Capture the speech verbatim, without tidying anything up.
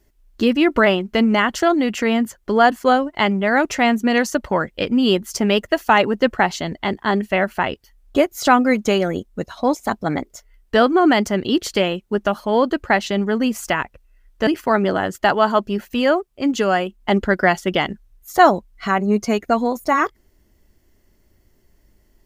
Give your brain the natural nutrients, blood flow, and neurotransmitter support it needs to make the fight with depression an unfair fight. Get stronger daily with Whole Supplement. Build momentum each day with the Whole Depression Relief Stack, the formulas that will help you feel, enjoy, and progress again. So, how do you take the whole stack?